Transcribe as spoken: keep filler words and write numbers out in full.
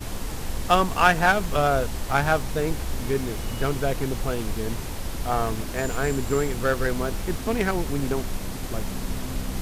Um, I have, uh, I have, thank goodness, jumped back into playing again, um, and I am enjoying it very, very much. It's funny how when you don't, like,